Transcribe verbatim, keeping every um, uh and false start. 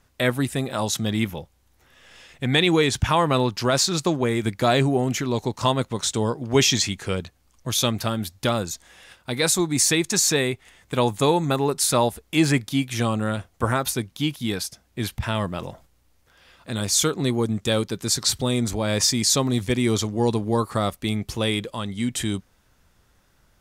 everything else medieval. In many ways, Power Metal dresses the way the guy who owns your local comic book store wishes he could, or sometimes does. I guess it would be safe to say that although metal itself is a geek genre, perhaps the geekiest is Power Metal. And I certainly wouldn't doubt that this explains why I see so many videos of World of Warcraft being played on YouTube.